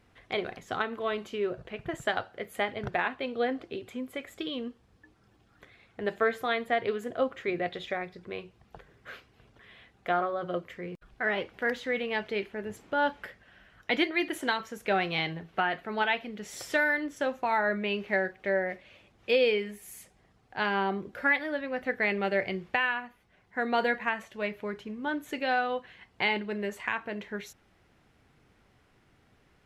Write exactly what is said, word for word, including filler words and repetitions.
Anyway, so I'm going to pick this up. It's set in Bath, England, eighteen sixteen. And the first line said it was an oak tree that distracted me. Gotta love oak trees. Alright, first reading update for this book. I didn't read the synopsis going in, but from what I can discern so far, our main character is um, currently living with her grandmother in Bath. Her mother passed away fourteen months ago, and when this happened, her